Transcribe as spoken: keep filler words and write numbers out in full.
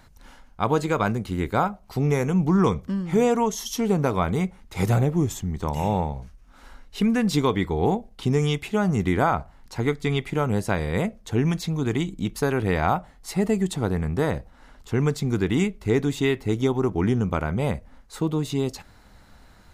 아버지가 만든 기계가 국내에는 물론 음. 해외로 수출된다고 하니 대단해 보였습니다. 네. 힘든 직업이고 기능이 필요한 일이라 자격증이 필요한 회사에 젊은 친구들이 입사를 해야 세대 교체가 되는데 젊은 친구들이 대도시의 대기업으로 몰리는 바람에 소도시의 자...